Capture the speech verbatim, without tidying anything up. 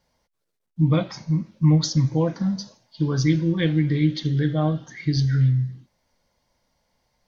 But, most important, he was able every day to live out his dream.